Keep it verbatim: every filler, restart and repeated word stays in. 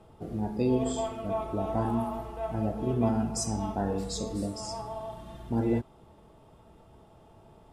Matius bab delapan ayat lima sampai sebelas. Marilah